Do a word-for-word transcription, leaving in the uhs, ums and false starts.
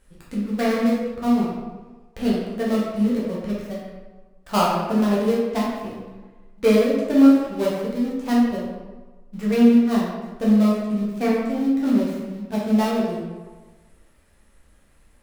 With the grandest poem, paint the most beautiful picture, carve the mightiest statue, build the most worshipping temple, dream out the most enchanting commotion of melody.